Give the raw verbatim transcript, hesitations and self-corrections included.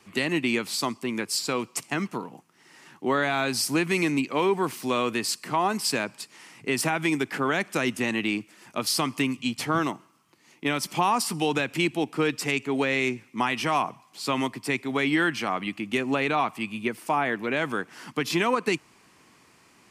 identity of something that's so temporal. Whereas living in the overflow, this concept is having the correct identity of something eternal. You know, it's possible that people could take away my job. Someone could take away your job. You could get laid off. You could get fired, whatever. But you know what they